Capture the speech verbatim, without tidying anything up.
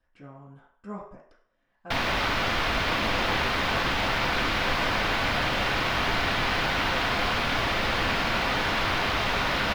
Drone, drop it. Uh,